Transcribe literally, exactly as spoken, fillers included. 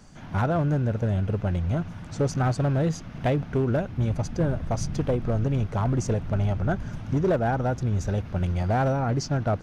அதை வந்து இந்த இடத்துல என்ட்ரு பண்ணிங்க. ஸோ நான் சொன்ன மாதிரி டைப் டூவில் நீங்கள் ஃபஸ்ட்டு ஃபஸ்ட்டு டைப்பில் வந்து நீங்கள் காமெடி செலக்ட் பண்ணிங்க அப்படின்னா இதில் வேறு ஏதாச்சும் நீங்கள் செலக்ட் பண்ணிங்க. வேறு ஏதாவது அடிஷ்னல் டாபிக்